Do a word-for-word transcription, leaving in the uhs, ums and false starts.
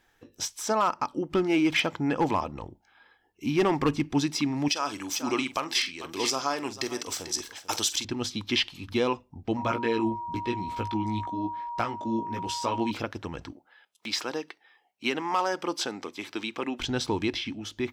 Zcela a úplně je však neovládnou. Jenom proti pozicím mučáhidů v údolí Panjšír bylo zahájeno devět ofenziv, a to s přítomností těžkých děl, bombardérů, bitevních vrtulníků, tanků nebo salvových raketometů. Výsledek? Jen malé procento těchto výpadů přineslo větší úspěch